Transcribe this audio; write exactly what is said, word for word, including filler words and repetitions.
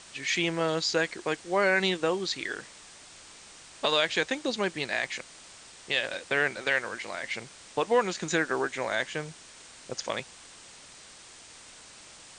Tsushima, Sekiro, like, why are any of those here? Although, actually, I think those might be in action. Yeah, they're in, they're in original action. Bloodborne is considered original action. That's funny.